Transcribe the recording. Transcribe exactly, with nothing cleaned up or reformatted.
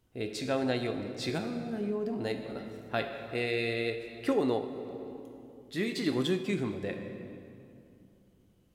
えー、違う内容、ね、違う内容でもないのかな。はい、えー、今日のじゅういちじごじゅうきゅうふんまで